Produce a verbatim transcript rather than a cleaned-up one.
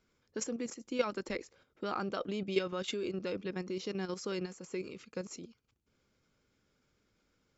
The simplicity of the text will undoubtedly be a virtue in the implementation and also in assessing efficacy.